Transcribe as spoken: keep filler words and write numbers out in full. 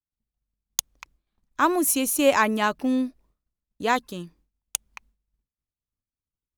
Amu siesie anyaku yake.